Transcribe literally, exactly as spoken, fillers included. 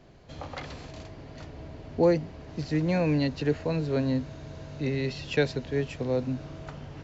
Ой, извини, у меня телефон звонит, и сейчас отвечу, ладно.